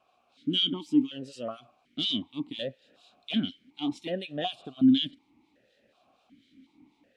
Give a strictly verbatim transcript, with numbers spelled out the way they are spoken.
No, don't see glances are off. Oh, okay. Yeah, outstanding match to win the match.